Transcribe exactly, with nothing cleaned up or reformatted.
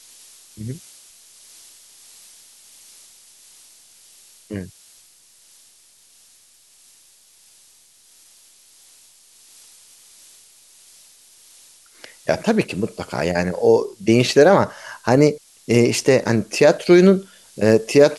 Hı hı. Evet. Ya tabii ki mutlaka yani o değişir ama hani e, işte hani tiyatronun e, tiyatro